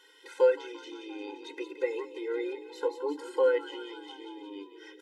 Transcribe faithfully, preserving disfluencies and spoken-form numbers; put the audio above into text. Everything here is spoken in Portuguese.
fã de, de, de Big Bang Theory, sou muito fã de, de